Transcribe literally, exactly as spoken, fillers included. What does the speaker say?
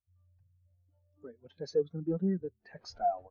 Right, what did I say was going to be on here? The textile one.